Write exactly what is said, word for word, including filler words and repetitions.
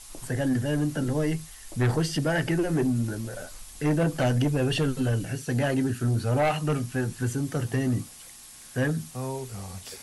الذكاء اللي فاهم انت اللي هو ايه، بيخش بقى كده من ايه ده، انت هتجيب يا باشا ال- الحصه الجايه هجيب الفلوس، اروح احضر في, في سنتر تاني، فاهم. Oh God.